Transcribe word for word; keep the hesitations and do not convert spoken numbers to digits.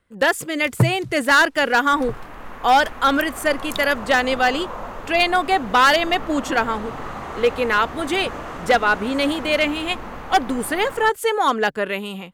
دس minute سے انتظار کر رہا ہوں اور امرتسر کی طرف جانے والی ٹرینوں کے بارے میں پوچھ رہا ہوں، لیکن آپ مجھے جواب ہی نہیں دے رہے ہیں اور دوسرے افراد سے معاملہ کر رہے ہیں۔